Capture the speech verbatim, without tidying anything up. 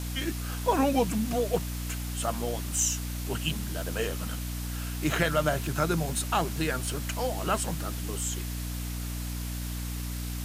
Har hon gått bort, sa Måns och himlade med ögonen. I själva verket hade Måns aldrig ens hört talas om tant Mussi.